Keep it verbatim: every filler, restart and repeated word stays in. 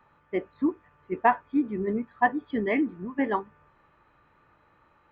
Cette soupe fait partie du menu traditionnel du Nouvel An.